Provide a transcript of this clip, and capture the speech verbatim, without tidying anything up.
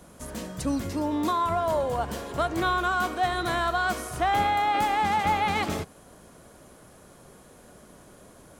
To tomorrow, but none of them ever say